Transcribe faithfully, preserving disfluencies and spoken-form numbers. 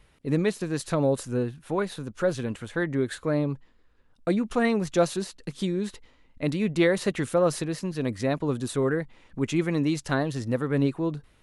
In the midst of this tumult, the voice of the president was heard to exclaim, "Are you playing with justice, accused? And do you dare set your fellow citizens an example of disorder, which even in these times has never been equaled?"